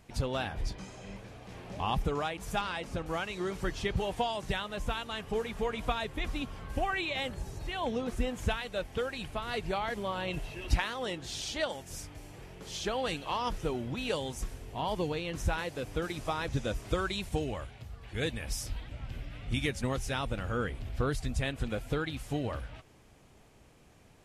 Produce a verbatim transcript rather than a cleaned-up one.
To left. Off the right side, some running room for Chippewa Falls. Down the sideline, forty, forty-five, fifty, forty, and still loose inside the thirty-five-yard line. Talon Schiltz showing off the wheels all the way inside the thirty-five to the thirty-four. Goodness. He gets north-south in a hurry. First and ten from the thirty-four.